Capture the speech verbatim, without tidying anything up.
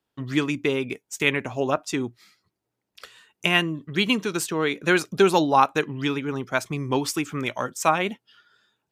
really big standard to hold up to. And reading through the story, there's there's a lot that really, really impressed me, mostly from the art side.